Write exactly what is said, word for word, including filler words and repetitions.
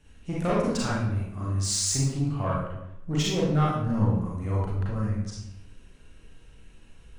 He felt the tightening on his sinking heart, which he had not known on the open plains.